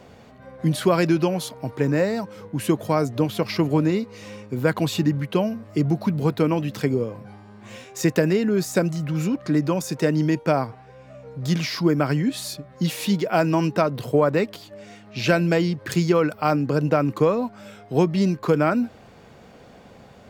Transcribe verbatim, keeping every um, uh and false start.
Une soirée de danse en plein air où se croisent danseurs chevronnés, vacanciers débutants et beaucoup de bretonnants du Trégor. Cette année, le samedi douze août, les danses étaient animées par Gilchou et Marius, Ifig Ananta Droadek, Jeanne-Maï Priol Anne Brendan Kor, Robin Conan,